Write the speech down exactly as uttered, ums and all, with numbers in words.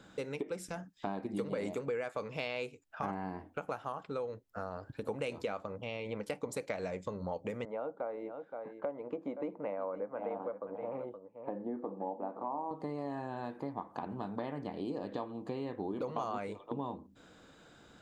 trên Netflix á, à, chuẩn bị chuẩn bị ra phần hai, hot, à. rất là hot luôn. À, thì cũng đang chờ phần hai, nhưng mà chắc cũng sẽ cài lại phần một để mình nhớ coi nhớ coi có những cái chi tiết nào để mà đem qua phần hai. Hình như phần một là có cái cái hoạt cảnh mà con bé nó nhảy ở trong cái buổi đúng rồi đúng không?